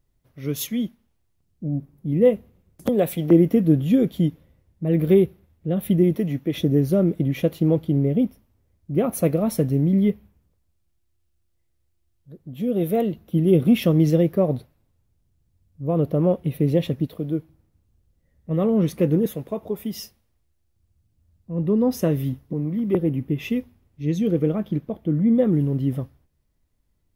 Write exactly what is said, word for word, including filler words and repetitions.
je suis ou il est. La fidélité de Dieu qui, malgré l'infidélité du péché des hommes et du châtiment qu'ils méritent, garde sa grâce à des milliers. Dieu révèle qu'il est riche en miséricorde. Voir notamment Éphésiens chapitre deux. En allant jusqu'à donner son propre Fils. En donnant sa vie pour nous libérer du péché, Jésus révélera qu'il porte lui-même le nom divin.